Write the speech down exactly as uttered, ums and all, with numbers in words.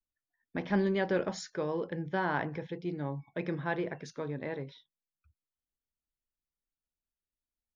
Mae canlyniadau'r ysgol yn dda yn gyffredinol o'i gymharu ag ysgolion eraill.